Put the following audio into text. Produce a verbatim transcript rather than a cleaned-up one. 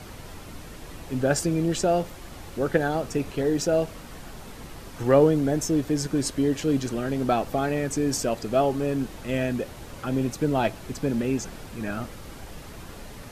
investing in yourself, working out, taking care of yourself, growing mentally, physically, spiritually, just learning about finances, self-development, and I mean, it's been like, it's been amazing, you know?